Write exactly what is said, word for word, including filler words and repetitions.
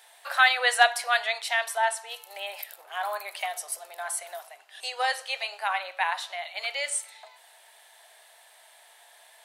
Kanye was up to on Drink Champs last week, and he, I don't want to get canceled, so let me not say nothing. He was giving Kanye passionate, and it is...